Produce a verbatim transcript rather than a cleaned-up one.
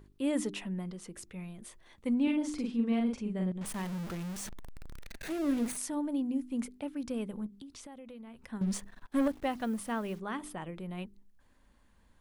is a tremendous experience, the nearness to humanity that an asylum brings. I'm learning so many new things every day that when each Saturday night comes, I look back on the Sally of last Saturday night